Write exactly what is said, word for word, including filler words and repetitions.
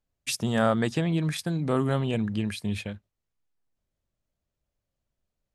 Girmiştin ya. Mac'e mi girmiştin? Burger'a mı gir- girmiştin işe?